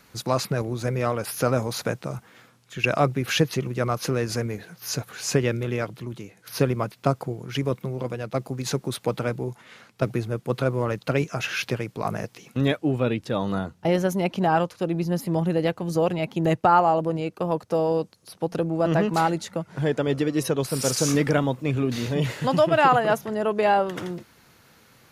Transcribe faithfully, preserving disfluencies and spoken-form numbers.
z vlastného územia, ale z celého sveta. Čiže ak by všetci ľudia na celej Zemi, sedem miliárd ľudí, chceli mať takú životnú úroveň a takú vysokú spotrebu, tak by sme potrebovali tri až štyri planéty. Neuveriteľné. A je zase nejaký národ, ktorý by sme si mohli dať ako vzor, nejaký Nepál alebo niekoho, kto spotrebúva mm-hmm. tak máličko? Hej, tam je deväťdesiatosem percent negramotných ľudí. Hej. No dobré, ale aspoň nerobia